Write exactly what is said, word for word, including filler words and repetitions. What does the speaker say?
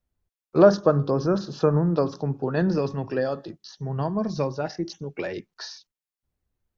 Les pentoses són un dels components dels nucleòtids monòmers dels àcids nucleics.